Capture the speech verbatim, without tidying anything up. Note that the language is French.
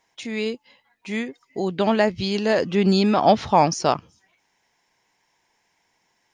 Situé du au dans la ville de Nîmes en France.